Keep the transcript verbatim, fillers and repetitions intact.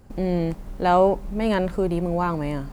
อืมแล้วไม่งั้นคืนนี้มึงว่างไหมอ่ะ